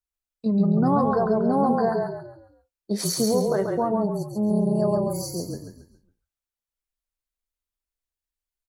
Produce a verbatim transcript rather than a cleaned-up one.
И много-много и всего припомнить не имела силы.